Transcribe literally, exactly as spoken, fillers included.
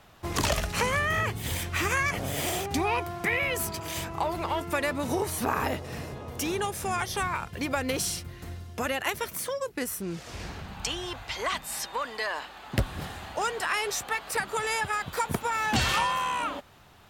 Hä? Hä? Du Biest! Augen auf bei der Berufswahl. Dino-Forscher lieber nicht. Boah, der hat einfach zugebissen. Die Platzwunde. Und ein spektakulärer Kopfball. Oh!